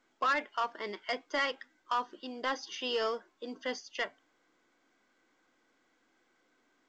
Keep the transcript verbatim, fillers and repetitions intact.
part of an attack of industrial infrastructure.